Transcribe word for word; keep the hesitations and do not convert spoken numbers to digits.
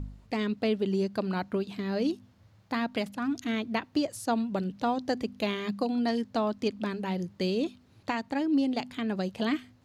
តាមពេលវេលាកំណត់រួចហើយតើព្រះសង្ឃអាចដាក់ពាក្យសុំបន្តទិដ្ឋាការគង់នៅតទៀតបានដែរឬទេតើត្រូវមានលក្ខខណ្ឌអ្វីខ្លះ